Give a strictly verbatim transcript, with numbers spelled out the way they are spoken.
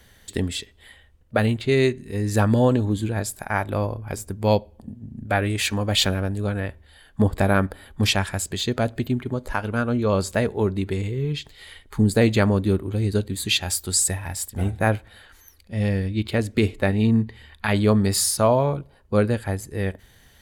میشه. برای اینکه زمان حضور حضرت اعلی حضرت باب برای شما و شنوندگان محترم مشخص بشه، بعد بگیم که ما تقریبا الان یازده اردیبهشت پانزده جمادی الاولی هزار و دویست و شصت و سه هستیم. یعنی در یکی از بهترین ایام سال وارد